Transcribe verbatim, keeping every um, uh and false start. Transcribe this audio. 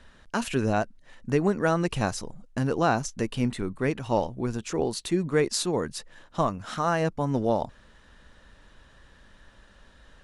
After that, they went round the castle, and at last they came to a great hall where the Troll's two great swords hung high up on the wall.